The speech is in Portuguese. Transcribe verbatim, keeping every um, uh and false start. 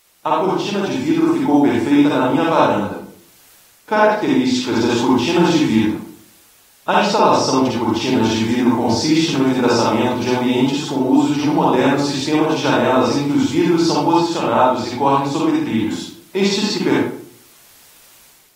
A cortina de vidro ficou perfeita na minha varanda. Características das cortinas de vidro. A instalação de cortinas de vidro consiste no envidraçamento de ambientes com o uso de um moderno sistema de janelas em que os vidros são posicionados e correm sobre trilhos. Estes se per...